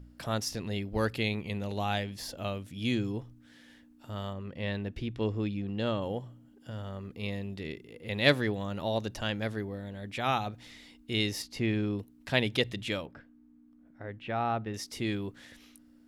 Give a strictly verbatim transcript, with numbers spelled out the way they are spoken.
constantly working in the lives of you um, and the people who you know um, and and everyone all the time, everywhere. And our job is to kind of get the joke. Our job is to